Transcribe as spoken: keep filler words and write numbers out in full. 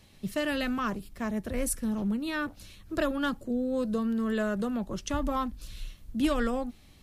Ferele mari care trăiesc în România, împreună cu domnul Domocos Cioba, biolog